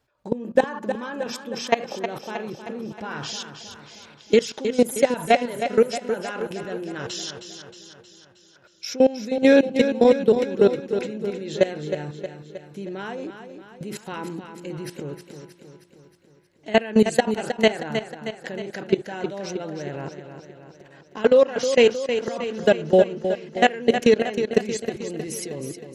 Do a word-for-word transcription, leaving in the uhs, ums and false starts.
Gundad mana stu secula fare il prim pas e scomincià belle frustra d'arghi del nas. Son venuti il mondo puro di miseria, di mai, di fam e di frutto. Era nisa per terra che ne capitava dopo la guerra. Allora sei proprio del buon, erano tirati in triste condizioni.